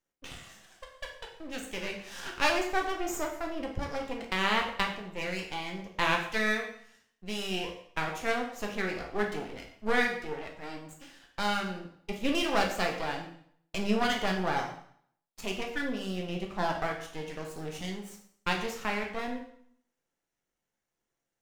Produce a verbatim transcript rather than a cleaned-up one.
I'm just kidding. I always thought that'd be so funny to put like an ad at the very end after the outro. So here we go. We're doing it. We're doing it, friends. Um, if you need a website done and you want it done well, take it from me. You need to call Arch Digital Solutions. I just hired them.